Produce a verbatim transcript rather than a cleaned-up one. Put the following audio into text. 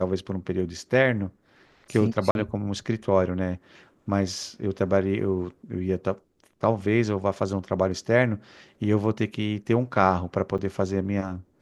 talvez por um período externo, que eu Sim, trabalho sim. como um escritório, né? Mas eu trabalhei, eu, eu ia, ta- talvez eu vá fazer um trabalho externo e eu vou ter que ter um carro para poder fazer a minha,